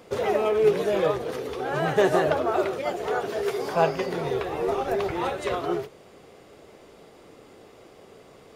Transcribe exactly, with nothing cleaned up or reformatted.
Fark etmiyor.